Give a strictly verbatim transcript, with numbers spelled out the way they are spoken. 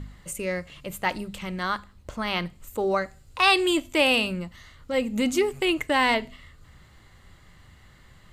This year, it's that you cannot plan for anything. Like, did you think that